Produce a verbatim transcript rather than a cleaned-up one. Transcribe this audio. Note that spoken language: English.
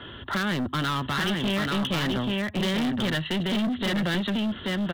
Prime on all body Prime care and candles. Then get a fifteen stem bunch of